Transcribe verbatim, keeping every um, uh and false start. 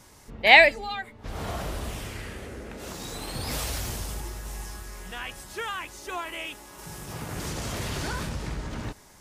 There it is. Nice try, Shorty.